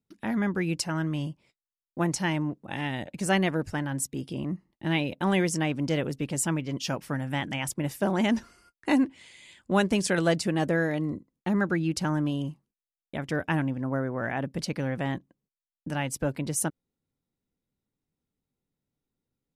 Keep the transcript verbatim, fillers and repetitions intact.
I remember you telling me one time, uh, because I never planned on speaking, and I only reason I even did it was because somebody didn't show up for an event, and they asked me to fill in. And one thing sort of led to another, and I remember you telling me after, I don't even know where we were, at a particular event that I had spoken to some.